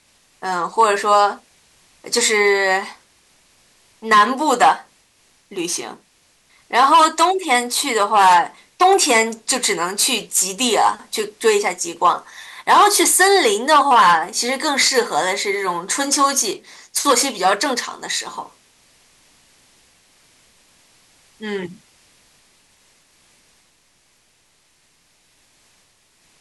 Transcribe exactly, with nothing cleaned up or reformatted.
嗯，或者说就是南部的旅行。然后冬天去的话，冬天就只能去极地啊，去追一下极光。然后去森林的话，其实更适合的是这种春秋季，作息比较正常的时候。嗯